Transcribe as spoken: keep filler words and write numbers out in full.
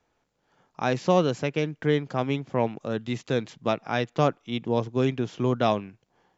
I saw the second train coming from a distance but I thought it was going to slow down